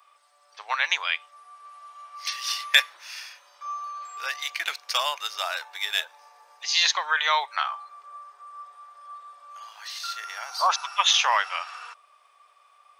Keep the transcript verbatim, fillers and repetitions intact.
The one anyway. Yeah. Like, you could have told us that at the beginning. Has he just got really old now? Oh shit, he has. Oh, it's the bus driver.